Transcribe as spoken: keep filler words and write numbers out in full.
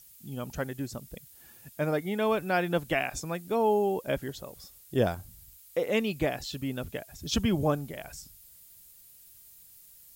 you know, I'm trying to do something. And they're like, you know what? Not enough gas. I'm like, go F yourselves. Yeah. A- any gas should be enough gas. It should be one gas.